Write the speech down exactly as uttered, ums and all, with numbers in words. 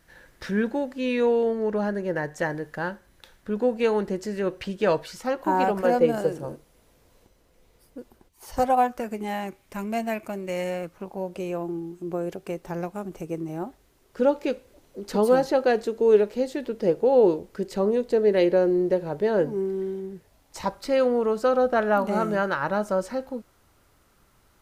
불고기용으로 하는 게 낫지 않을까? 불고기용은 대체적으로 비계 없이 아, 살코기로만 돼 있어서. 그러면 사러 갈 때 그냥 당면 할 건데 불고기용 뭐 이렇게 달라고 하면 되겠네요. 그렇게 그쵸? 정하셔가지고 이렇게 해줘도 되고, 그 정육점이나 이런 데 가면 음, 잡채용으로 썰어달라고 네. 하면 알아서 살코기